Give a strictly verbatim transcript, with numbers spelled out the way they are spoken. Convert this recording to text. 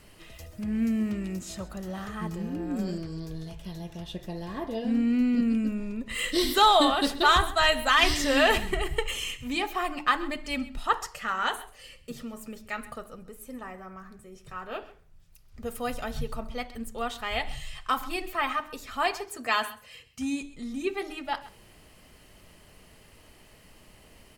Mmh, Schokolade. Mmh, lecker, lecker Schokolade. Mmh. So, Spaß beiseite. Wir fangen an mit dem Podcast. Ich muss mich ganz kurz ein bisschen leiser machen, sehe ich gerade, bevor ich euch hier komplett ins Ohr schreie. Auf jeden Fall habe ich heute zu Gast die liebe, liebe